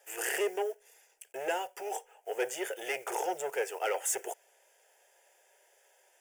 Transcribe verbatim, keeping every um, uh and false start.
vraiment là pour, on va dire, les grandes occasions. Alors c'est pour